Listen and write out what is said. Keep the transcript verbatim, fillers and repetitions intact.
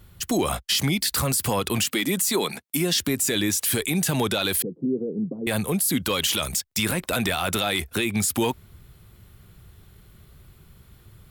Spur, Schmied, Transport und Spedition. Ihr Spezialist für intermodale Verkehre in Bayern und Süddeutschland. Direkt an der A drei Regensburg.